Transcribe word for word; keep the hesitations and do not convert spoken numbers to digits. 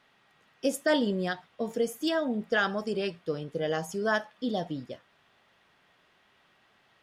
Esta línea ofrecía un tramo directo entre la ciudad y la villa.